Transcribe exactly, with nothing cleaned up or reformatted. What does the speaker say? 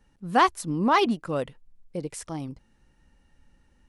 "That's mighty good," it exclaimed.